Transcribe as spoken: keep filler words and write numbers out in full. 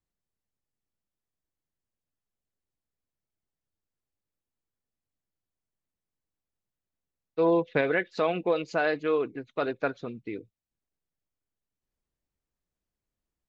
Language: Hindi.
तो फेवरेट सॉन्ग कौन सा है जो जिसको अधिकतर सुनती हो?